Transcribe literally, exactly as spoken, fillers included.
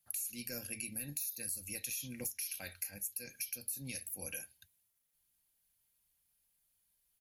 Jagdflieger-Regiment der sowjetischen Luftstreitkräfte stationiert wurde.